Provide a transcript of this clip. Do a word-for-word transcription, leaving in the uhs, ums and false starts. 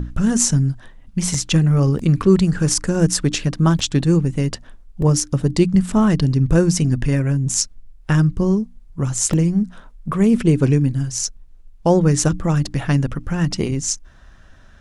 person. Missus General, including her skirts which had much to do with it, was of a dignified and imposing appearance, ample, rustling, gravely voluminous, always upright behind the proprieties.